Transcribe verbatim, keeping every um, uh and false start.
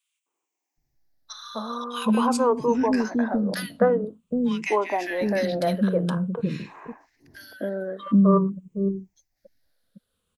哦，我还没有做过马卡龙，但嗯，我感觉这应该是挺难的。嗯嗯嗯。